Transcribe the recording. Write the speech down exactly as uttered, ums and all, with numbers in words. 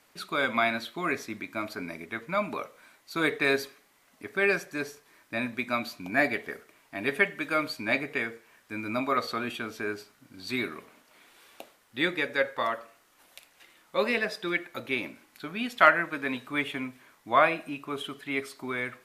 square minus four A C becomes a negative number. So it is, if it is this, then it becomes negative. And if it becomes negative, then the number of solutions is zero. Do you get that part? Okay, let's do it again. So we started with an equation y equals to three x squared,